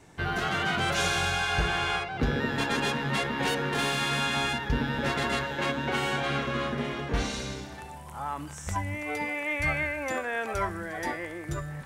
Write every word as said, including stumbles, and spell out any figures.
I'm singing in the rain.